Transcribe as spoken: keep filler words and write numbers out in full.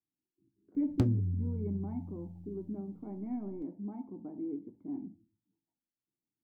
Christened Julian Michael, he was known primarily as Michael by the age of ten.